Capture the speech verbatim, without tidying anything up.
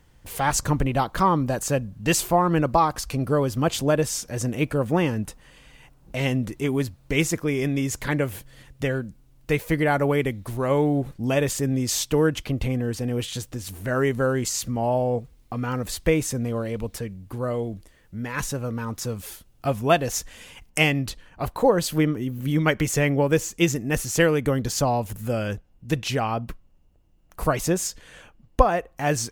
fast company dot com that said this farm in a box can grow as much lettuce as an acre of land. And it was basically in these kind of, they're, they figured out a way to grow lettuce in these storage containers. And it was just this very, very small amount of space. And they were able to grow massive amounts of, of lettuce. And of course, we, you might be saying, well, this isn't necessarily going to solve the, the job crisis. But as